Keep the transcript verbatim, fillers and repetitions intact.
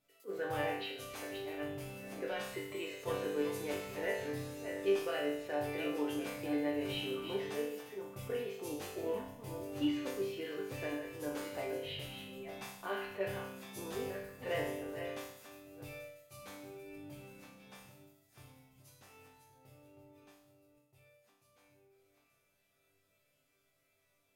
Заморачиваться. двадцать три способа снять стресс, избавиться от тревожных и ненавязчивых мыслей, прояснить ум и сфокусироваться на настоящем. Автор Ник Тренделер.